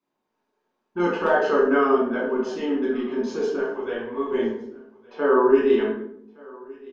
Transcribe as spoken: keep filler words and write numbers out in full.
No tracks are known that would seem to be consistent with a moving pteridium.